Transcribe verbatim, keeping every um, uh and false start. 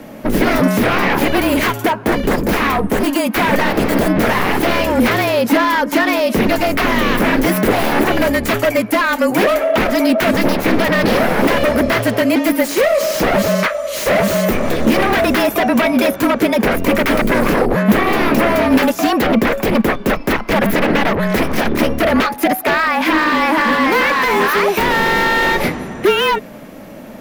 지브리 합답 팡팡팡 분위기 잘나기는 눈브라 생하네 적전에 출격을 가 From the screen 화면은 조건 내 다음을 위 표정이 표정이 충분하니 나보고 다쳤던 이 뜻은 슈슈 You know what it is, everyone it is pull up in a ghost pick up your boo-hoo Boom boom 눈이 심장이 팍 튀긴 pop pop pop 떨어지는 나로 Click click click put 'em up to the sky high high high